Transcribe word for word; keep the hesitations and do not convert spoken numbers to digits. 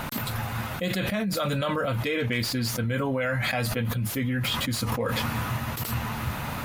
It depends on the number of databases the middleware has been configured to support.